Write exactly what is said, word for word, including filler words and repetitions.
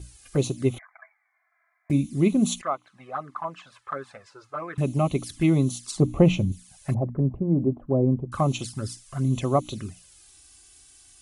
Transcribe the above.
express it differently. We reconstruct the unconscious process as though it had not experienced suppression and had continued its way into consciousness uninterruptedly.